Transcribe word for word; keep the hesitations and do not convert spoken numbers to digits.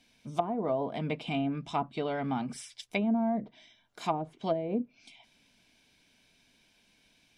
viral and became popular amongst fan art, cosplay,